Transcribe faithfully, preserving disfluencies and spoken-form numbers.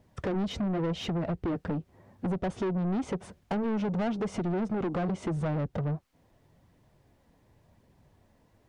с конечной навязчивой опекой. За последний месяц они уже дважды серьезно ругались из-за этого.